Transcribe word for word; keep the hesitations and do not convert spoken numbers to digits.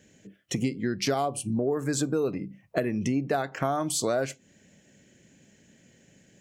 to get your jobs more visibility at Indeed.com slash